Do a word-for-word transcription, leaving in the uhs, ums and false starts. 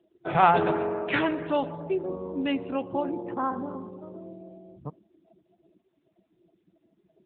Cada canto metropolitano.